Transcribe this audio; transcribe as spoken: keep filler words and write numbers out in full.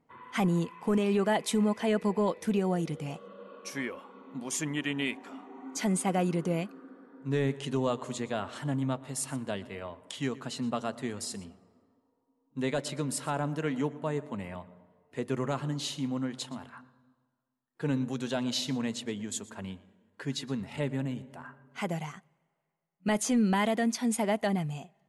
하니 고넬료가 주목하여 보고 두려워 이르되 주여 무슨 일이니까? 천사가 이르되 내 기도와 구제가 하나님 앞에 상달되어 기억하신 바가 되었으니 내가 지금 사람들을 욥바에 보내어 베드로라 하는 시몬을 청하라. 그는 무두장이 시몬의 집에 유숙하니 그 집은 해변에 있다 하더라. 마침 말하던 천사가 떠나매